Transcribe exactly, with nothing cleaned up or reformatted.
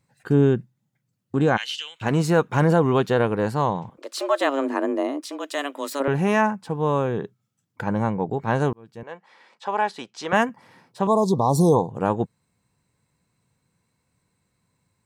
그 우리가 아시죠? 반의사 반의사 불벌죄라 그래서 그러니까 친고죄하고 좀 다른데 친고죄는 고소를 해야 처벌 가능한 거고 반의사 불벌죄는 처벌할 수 있지만 처벌하지 마세요라고